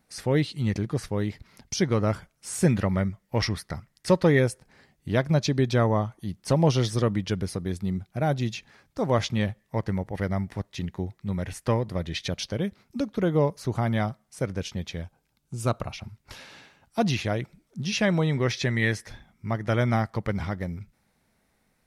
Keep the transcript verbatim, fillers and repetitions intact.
swoich i nie tylko swoich przygodach z syndromem oszusta. Co to jest, jak na Ciebie działa i co możesz zrobić, żeby sobie z nim radzić, to właśnie o tym opowiadam w odcinku numer sto dwadzieścia cztery, do którego słuchania serdecznie Cię zapraszam. A dzisiaj, dzisiaj moim gościem jest Magdalena Kopenhagen.